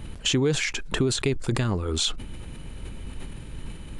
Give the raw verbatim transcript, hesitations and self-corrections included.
She wished to escape the gallows.